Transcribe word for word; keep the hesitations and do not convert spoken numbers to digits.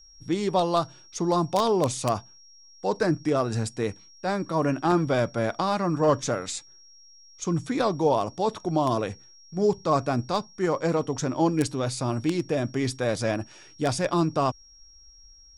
viivalla, sulla on pallossa potentiaalisesti tämän kauden M V P Aaron Rodgers, sun field goal, potkumaali, muuttaa tämän tappioerotuksen onnistuessaan viiteen pisteeseen, ja se antaa